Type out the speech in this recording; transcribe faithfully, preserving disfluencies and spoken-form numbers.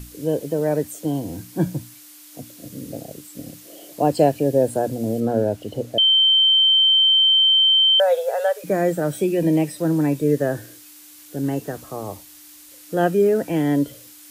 the, the rabbit's name. I can't remember the rabbit's name. Watch after this. I'm going to interrupt you. Alrighty, I love you guys. I'll see you in the next one when I do the, the makeup haul. Love you, and